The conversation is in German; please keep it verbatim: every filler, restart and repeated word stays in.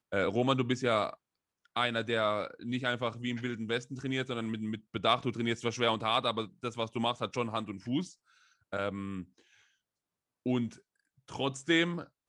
Äh, Roman, du bist ja einer, der nicht einfach wie im Wilden Westen trainiert, sondern mit, mit Bedacht. Du trainierst zwar schwer und hart, aber das, was du machst, hat schon Hand und Fuß. Ähm, und trotzdem